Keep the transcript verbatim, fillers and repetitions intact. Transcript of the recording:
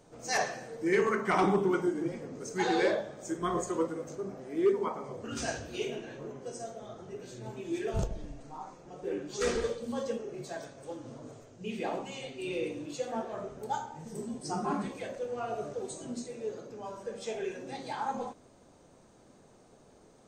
దేవుడు ಕಾಲ್ಮುಟ್ಟು ಬಂದಿದ್ದೀನಿ press meet ಇದೆ ಸಿನಿಮಾಗೋಸ್ಕರ ಬಂದಿರೋ ಅಂತ ನಾನು ಏನು ಮಾತಾಡೋದು ಸರ್ ಏನಂದ್ರೆ ಗುರುಪ್ರಸಾದ್ ಅಂದ ತಕ್ಷಣ ನೀವು ಹೇಳೋ ಮತ್ತೆ ವಿಷಯಗಳು ತುಂಬಾ ಜನರಿಗೆ ರೀಚ್ ಆಗುತ್ತೆ ಒಂದು ನೀವು ಯಾವುದೇ ವಿಷಯ ಮಾತಾಡೋದು ಕೂಡ ಒಂದು ಸಮಾಜಕ್ಕೆ ಹತ್ತಿರವಾದಂತ ವಸ್ತುನಿಷ್ಠೆಗೆ ಹತ್ತಿರವಾದಂತ ವಿಷಯಗಳಿರುತ್ತೆ ಯಾರ